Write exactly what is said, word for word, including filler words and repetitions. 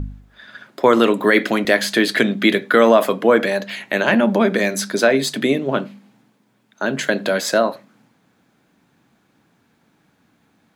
Poor little Gray Poindexters couldn't beat a girl off a boy band, and I know boy bands because I used to be in one. I'm Trent Darcell.